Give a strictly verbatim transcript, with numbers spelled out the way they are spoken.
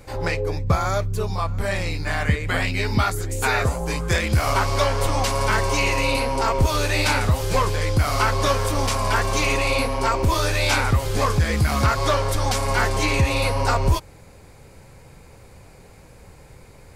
Make them bob to my pain, now they banging my success. I don't think they know. I go to, I get in, I put in. I don't think work. They know. I go to, I get in, I put in. I don't think work. They know. I go to, I get in, I put in.